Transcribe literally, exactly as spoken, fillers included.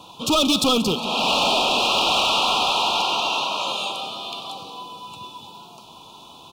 twenty twenty.